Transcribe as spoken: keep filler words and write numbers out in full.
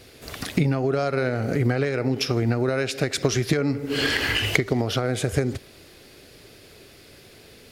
inaugurar, y me alegra mucho, inaugurar esta exposición que, como saben, se centra